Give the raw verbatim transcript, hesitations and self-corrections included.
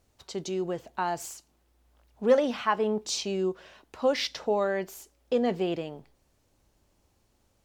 to do with us really having to push towards innovating